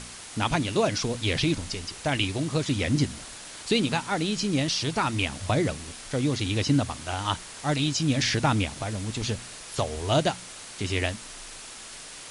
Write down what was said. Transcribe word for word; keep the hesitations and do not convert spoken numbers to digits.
哪怕你乱说也是一种见解。但理工科是严谨的，所以你看，二零一七年十大缅怀人物，这又是一个新的榜单啊！二零一七年十大缅怀人物就是走了的这些人。